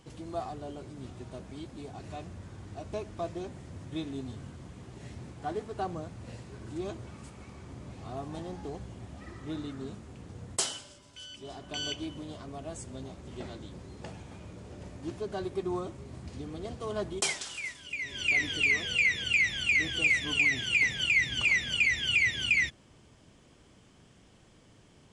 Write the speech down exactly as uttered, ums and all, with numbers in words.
timbal alat-alat ini, tetapi dia akan attack pada drill ini. Kali pertama dia uh, menyentuh drill ini, dia akan bagi bunyi amaran sebanyak tiga kali. Jika kali kedua dia menyentuh lagi, kali kedua dia terus berbunyi.